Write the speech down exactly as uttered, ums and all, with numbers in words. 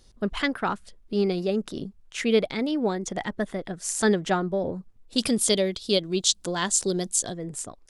When Pencroft, being a Yankee, treated anyone to the epithet of son of John Bull, he considered he had reached the last limits of insult.